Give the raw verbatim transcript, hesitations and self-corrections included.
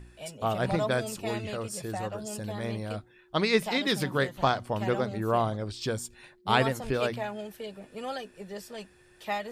And uh, I think that's what he hosts his over at Cinemania. I mean, it's, it is a great platform. Don't get me wrong. It was just, I didn't feel like... You know, like, it's just like, cat